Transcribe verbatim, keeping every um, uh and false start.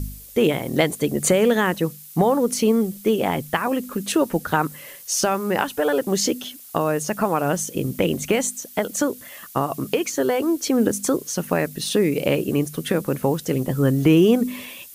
Det er en landsdækkende taleradio. Morgenrutinen, det er et dagligt kulturprogram, som også spiller lidt musik. Og så kommer der også en dagens gæst, altid. Og om ikke så længe, ti minutters tid, så får jeg besøg af en instruktør på en forestilling, der hedder Lægen.